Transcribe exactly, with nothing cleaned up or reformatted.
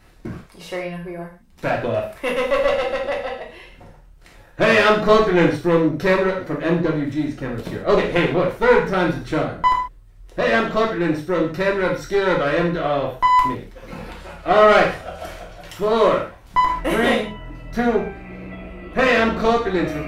You sure you know who you are? Back off. Hey, I'm Confidence from camera from M W G's Camera Obscura. Okay, hey, what? Third time's a charm. Hey, I'm Confidence from Camera Obscura by M. Oh, f me. All right. Four, three, two. Hey, I'm Confidence from